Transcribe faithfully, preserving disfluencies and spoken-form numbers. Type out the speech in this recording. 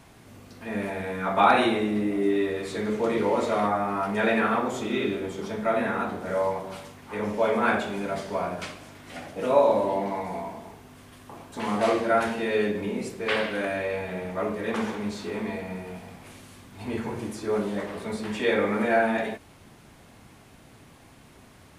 Eh, a Bari, essendo fuori rosa, mi allenavo, sì, mi sono sempre allenato, però ero un po' ai margini della squadra. Però insomma valuterà anche il mister, eh, valuteremo insieme le mie condizioni, ecco, sono sincero, non è...